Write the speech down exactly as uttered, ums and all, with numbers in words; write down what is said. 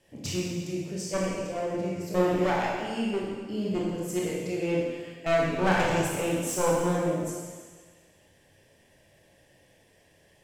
to do Christianity or do this or do that. I even, even considered doing um, Latter-day Saints or Mormons.